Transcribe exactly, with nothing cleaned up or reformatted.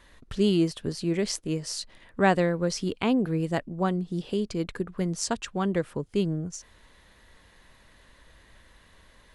Pleased was Eurystheus, rather was he angry that one he hated could win such wonderful things.